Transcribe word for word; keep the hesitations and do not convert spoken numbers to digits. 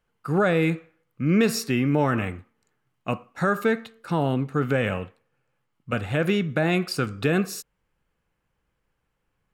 Gray, misty morning. A perfect calm prevailed, but heavy banks of dense